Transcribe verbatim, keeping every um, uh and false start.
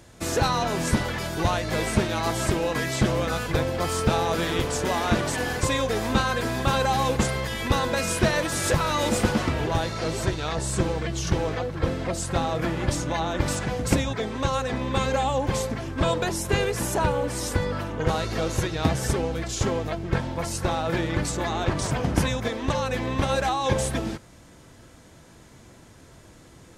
Zelfs laikos ziņā solīšu naknet pastāvīgs laiks. Silvi mani maraugs, man bez tevis šaus. Laikos ziņā solīšu naknet pastāvīgs laiks. Silvi mani maraugs, man bez tevis šaus. Laikos ziņā solīšu naknet pastāvīgs laiks. Silvi mani maraugs.